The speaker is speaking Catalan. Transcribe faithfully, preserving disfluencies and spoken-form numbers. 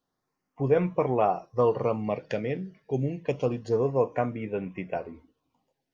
Podem parlar del reemmarcament com un catalitzador del canvi identitari.